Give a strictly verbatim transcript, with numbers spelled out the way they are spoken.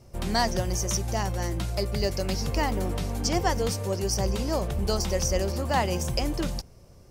Más lo necesitaban. El piloto mexicano lleva dos podios al hilo, dos terceros lugares en Turquía.